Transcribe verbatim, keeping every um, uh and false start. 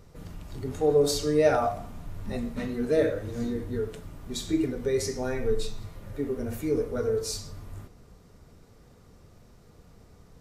You can pull those three out, and, and you're there. You know, you're, you're, you're speaking the basic language. People are going to feel it, whether it's